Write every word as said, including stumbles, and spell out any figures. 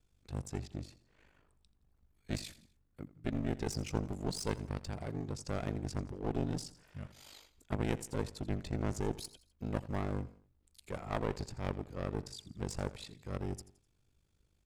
tatsächlich. Ich bin mir dessen schon bewusst seit ein paar Tagen, dass da einiges am Brodeln ist. Ja. Aber jetzt, da ich zu dem Thema selbst nochmal gearbeitet habe, gerade das, weshalb ich gerade jetzt